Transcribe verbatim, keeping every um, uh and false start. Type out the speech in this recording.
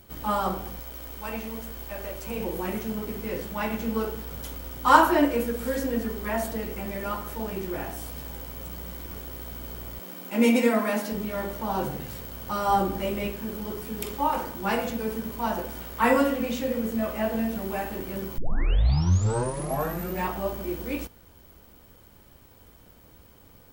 Um, why did you look at that table? Why did you look at this? Why did you look? Often, if the person is arrested and they're not fully dressed, and maybe they're arrested near a closet, um, they may could look through the closet. Why did you go through the closet? I wanted to be sure there was no evidence or weapon in the closet. Argue about what we agreed.